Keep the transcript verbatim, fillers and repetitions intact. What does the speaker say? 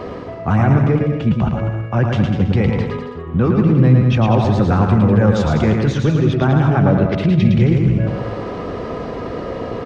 I am a gatekeeper. I keep the gate. Nobody named Charles is allowed in, or else I get to swing this bang hammer that T G gave me.